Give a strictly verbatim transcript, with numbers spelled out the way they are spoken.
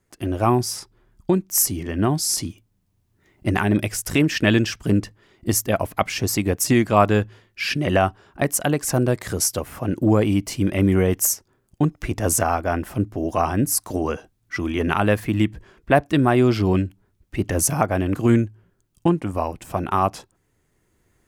in Reims und Ziel Nancy. In einem extrem schnellen Sprint ist er auf abschüssiger Zielgerade schneller als Alexander Kristoff von U A E Team Emirates und Peter Sagan von Bora Hansgrohe. Julien Alaphilippe bleibt im Maillot jaune, Peter Sagan in grün und Wout van Aert